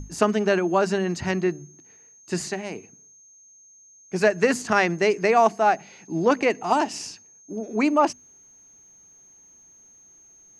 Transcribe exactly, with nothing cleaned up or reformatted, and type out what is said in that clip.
something that it wasn't intended to say. Because at this time, they, they all thought, look at us. We must